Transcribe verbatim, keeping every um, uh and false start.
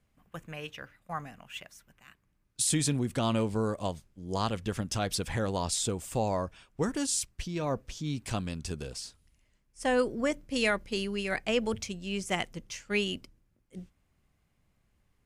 with major hormonal shifts with that. Susan, we've gone over a lot of different types of hair loss so far. Where does P R P come into this? So with P R P, we are able to use that to treat